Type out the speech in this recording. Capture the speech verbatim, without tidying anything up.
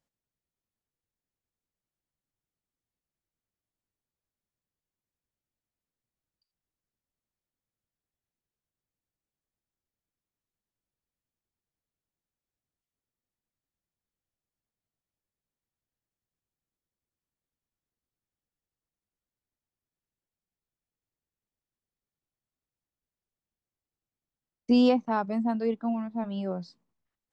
Sí, estaba pensando ir con unos amigos.